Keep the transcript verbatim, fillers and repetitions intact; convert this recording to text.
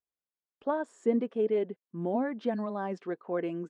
P L O S syndicated more generalized recordings